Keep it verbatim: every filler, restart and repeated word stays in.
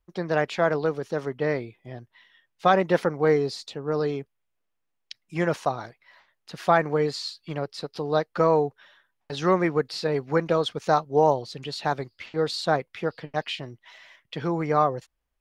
something that I try to live with every day, and finding different ways to really unify, to find ways, you know, to, to let go, as Rumi would say, windows without walls, and just having pure sight, pure connection to who we are with